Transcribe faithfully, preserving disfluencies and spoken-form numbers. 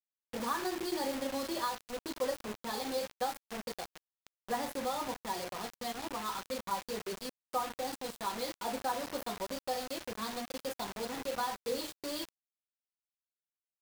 प्रधानमंत्री नरेंद्र मोदी आज UP police मुख्यालय में दस घंटे तक वह सुबह मुख्यालय पहुंच गए हैं। वहां अखिल भारतीय वीडियो कॉन्फ्रेंस में शामिल अधिकारियों को संबोधित करेंगे। प्रधानमंत्री के संबोधन के बाद देश के